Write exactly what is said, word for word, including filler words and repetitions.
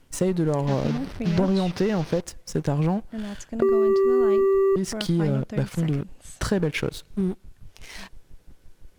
essaye de leur euh, d'orienter en fait cet argent et ce qui euh, bah, font de très belles choses. Mm.